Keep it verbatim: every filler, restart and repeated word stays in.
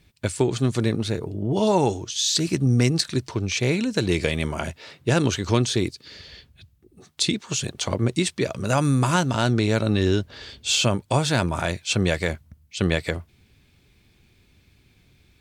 at få sådan en fornemmelse af, wow, sikkert menneskeligt potentiale, der ligger inde i mig. Jeg havde måske kun set ti procent toppen af isbjerget, men der er meget, meget mere dernede, som også er mig, som jeg kan, som jeg kan